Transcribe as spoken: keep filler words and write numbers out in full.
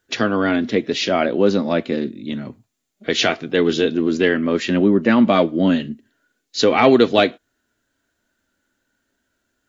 turn around and take the shot. It wasn't like a, you know, a shot that there was a, that was there in motion, and we were down by one. So I would have liked